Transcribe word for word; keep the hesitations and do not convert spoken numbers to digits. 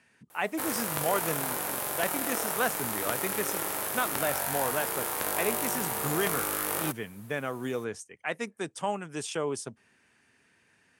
I think this is more than, I think this is less than real. I think this is, not less, more or less, but I think this is grimmer even than a realistic. I think the tone of this show is